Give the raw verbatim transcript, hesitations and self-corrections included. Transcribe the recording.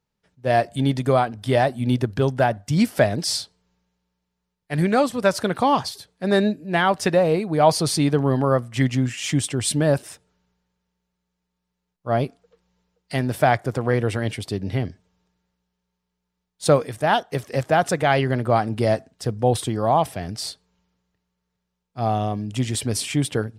that you need to go out and get. You need to build that defense. And who knows what that's going to cost. And then now today, we also see the rumor of Juju Schuster-Smith, right? And the fact that the Raiders are interested in him. So if that if if that's a guy you're going to go out and get to bolster your offense, um, Juju Smith-Schuster,